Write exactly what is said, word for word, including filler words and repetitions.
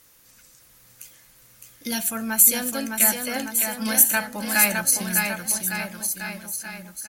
La formación, la formación del cráter muestra poca erosión.